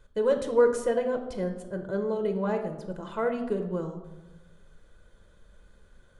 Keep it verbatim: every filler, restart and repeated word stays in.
They went to work setting up tents and unloading wagons with a hearty goodwill.